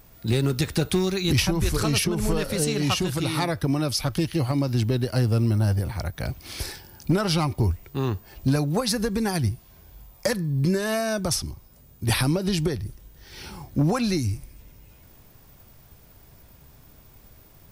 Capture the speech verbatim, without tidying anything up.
لأنه الدكتاتور يتحب يتخلص من منافسيه الحقيقيين. يشوف الحركة منافس حقيقي، وحمد الجبالي أيضا من هذه الحركة. نرجع نقول م. لو وجد بن علي أدنى بصمة لحماد الجبالي واللي